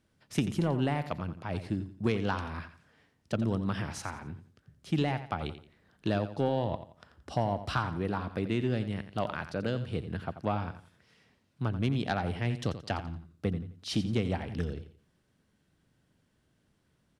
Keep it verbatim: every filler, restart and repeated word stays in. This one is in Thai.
สิ่งที่เราแลกกับมันไปคือเวลาจำนวนมหาศาลที่แลกไปแล้วก็พอผ่านเวลาไปเรื่อยๆเนี่ยเราอาจจะเริ่มเห็นนะครับว่ามันไม่มีอะไรให้จดจำเป็นชิ้นใหญ่ๆเลย